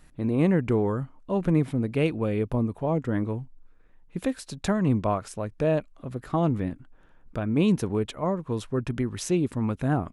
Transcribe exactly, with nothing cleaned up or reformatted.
In the inner door, opening from the gateway upon the quadrangle, he fixed a turning box like that of a convent, by means of which articles were to be received from without.